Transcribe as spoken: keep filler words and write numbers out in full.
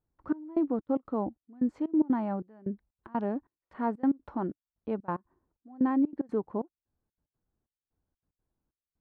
फुखांनाय बथलखौ मोनसे मनायाव दोन आरो साजों थन एबा मनानि गोजौखौ